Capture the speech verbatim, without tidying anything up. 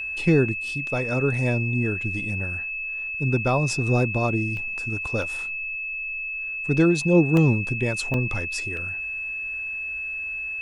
Care to keep thy outer hand near to the inner, and the balance of thy body to the cliff. For there is no room to dance hornpipes here.